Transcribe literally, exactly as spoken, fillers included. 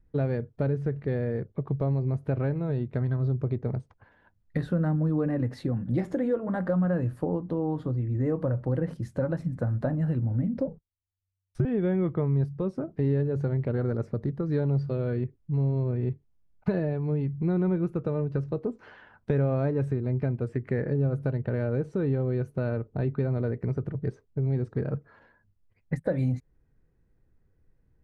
La B, parece que ocupamos más terreno y caminamos un poquito más. Es una muy buena elección. ¿Ya has traído alguna cámara de fotos o de video para poder registrar las instantáneas del momento? Sí, vengo con mi esposa y ella se va a encargar de las fotitos. Yo no soy muy, eh, muy, no, no me gusta tomar muchas fotos, pero a ella sí le encanta, así que ella va a estar encargada de eso y yo voy a estar ahí cuidándola de que no se tropiece. Es muy descuidado. Está bien.